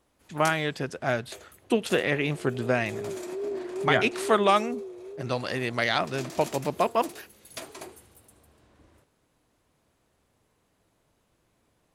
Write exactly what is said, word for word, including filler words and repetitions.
waaiert het uit tot we erin verdwijnen. Maar ja. ik verlang... En dan... Maar ja... Pap, pap, pap, pap, pap.